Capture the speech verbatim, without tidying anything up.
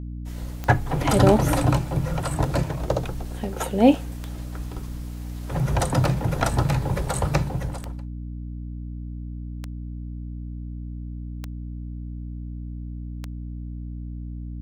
head off, hopefully.